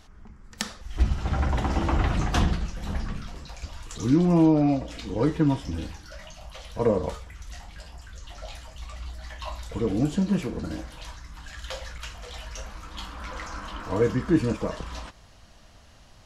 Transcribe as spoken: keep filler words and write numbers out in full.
お湯が沸いてますね。あらあら。これ温泉でしょうかね。あれびっくりしました。